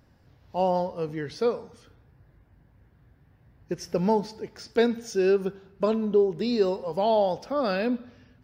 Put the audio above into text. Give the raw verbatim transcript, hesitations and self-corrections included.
all of yourself. It's the most expensive bundle deal of all time